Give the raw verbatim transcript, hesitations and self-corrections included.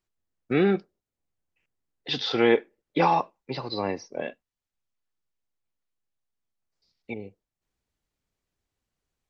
うん、ちょっとそれ、いや、見たことないですね。ええ。